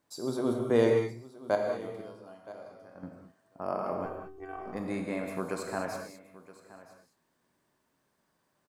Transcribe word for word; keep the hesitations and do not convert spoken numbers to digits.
it was it was big back in two thousand nine, two thousand ten, uh, when you know indie games were just kind of